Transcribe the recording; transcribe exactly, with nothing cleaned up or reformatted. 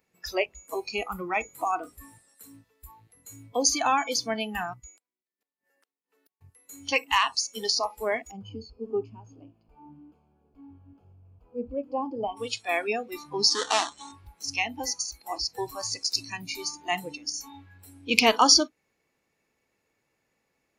Click OK on the right bottom. O C R is running now. Click Apps in the software and choose Google Translate. We break down the language barrier with O C R. ScanPlus supports over sixty countries' languages. You can also